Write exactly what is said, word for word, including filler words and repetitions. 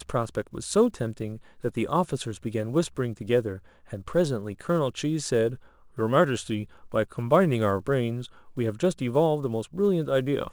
This prospect was so tempting that the officers began whispering together, and presently Colonel Cheese said, "Your Majesty, by combining our brains, we have just evolved the most brilliant idea.